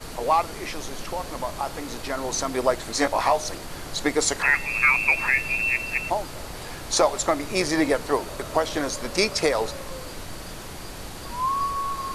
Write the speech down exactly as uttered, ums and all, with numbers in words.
A lot of the issues he's talking about are things the General Assembly likes. For example, housing. Speaker Sakharov. So it's going to be easy to get through. The question is the details.